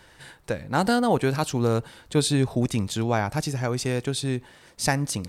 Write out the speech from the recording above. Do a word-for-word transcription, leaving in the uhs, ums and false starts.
对，然后当然呢，我觉得它除了就是湖景之外啊，它其实还有一些就是山景，